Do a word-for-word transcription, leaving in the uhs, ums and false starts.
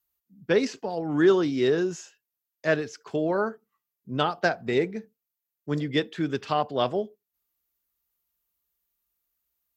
baseball really is at its core not that big when you get to the top level.